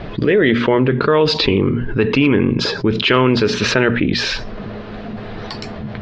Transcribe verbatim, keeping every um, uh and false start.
Leary formed a girls' team, the Demons, with Jones as the centerpiece.